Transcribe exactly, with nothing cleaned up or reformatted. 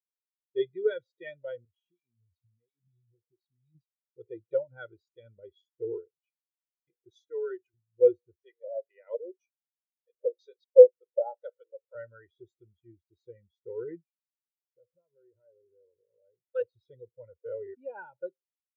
They do have standby machines, maybe what this means. What they don't have is standby storage. The storage was the thing that had the outage, and so since both the backup and the primary systems use the same storage, that's not very highly available, right? But it's a single point of failure. Yeah, but